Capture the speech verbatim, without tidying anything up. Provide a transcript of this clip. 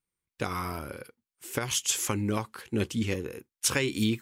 der først får nok, når de her tre